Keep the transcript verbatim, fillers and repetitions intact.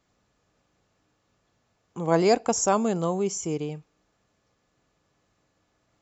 валерка самые новые серии